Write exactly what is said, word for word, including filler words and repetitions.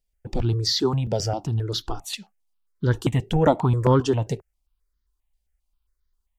per le missioni basate nello spazio. L'architettura coinvolge la tecnologia